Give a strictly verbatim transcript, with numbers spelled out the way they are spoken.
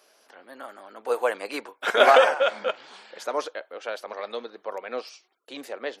No, no, no puede jugar en mi equipo. Vale. Estamos, o sea, estamos hablando de por lo menos quince al mes.